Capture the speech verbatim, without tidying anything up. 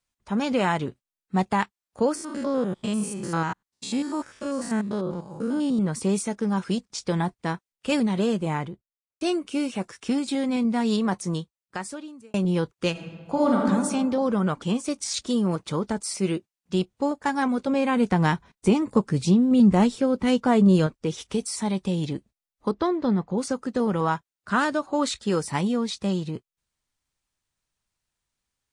ためである。また、高層道路建設は、中国共産党運営の政策が不一致となった稀有な例である。せんきゅうひゃくきゅうじゅうねんだい末にガソリン税によって高の幹線道路の建設資金を調達する立法化が求められたが、全国人民代表大会によって否決されている。ほとんどの高速道路はカード方式を採用している。